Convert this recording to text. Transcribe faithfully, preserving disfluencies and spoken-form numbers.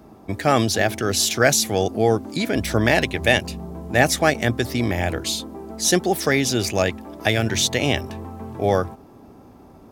comes after a stressful or even traumatic event. That's why empathy matters. Simple phrases like, "I understand," or